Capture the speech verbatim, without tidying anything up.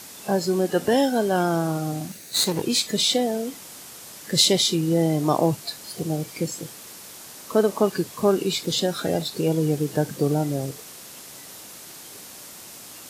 אז הוא מדבר על ה... שלאיש כשר, קשה שיהיה מעות, זאת אומרת כסף. קודם כל, כי כל איש כשר חייב שתהיה לו ירידה גדולה מאוד.